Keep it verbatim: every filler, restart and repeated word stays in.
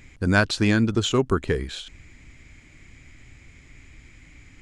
And that's the end of the Soper case.